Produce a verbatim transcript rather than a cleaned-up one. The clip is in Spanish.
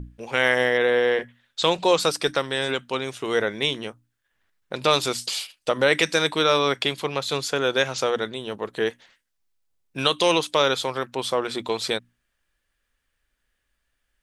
mujeres, son cosas que también le pueden influir al niño. Entonces, también hay que tener cuidado de qué información se le deja saber al niño, porque no todos los padres son responsables y conscientes.